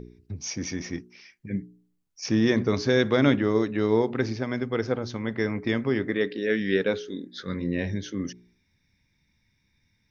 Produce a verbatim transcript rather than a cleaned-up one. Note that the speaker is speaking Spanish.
Sí, sí, sí. En- Sí, entonces, bueno, yo, yo precisamente por esa razón me quedé un tiempo. Yo quería que ella viviera su, su niñez en sus